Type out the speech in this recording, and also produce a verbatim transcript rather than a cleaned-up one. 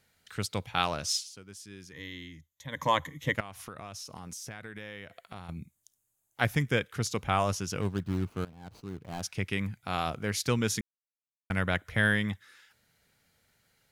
Crystal Palace. So this is a ten o'clock kickoff for us on Saturday. Um, I think that Crystal Palace is overdue for an absolute ass kicking. Uh, they're still missing center back pairing.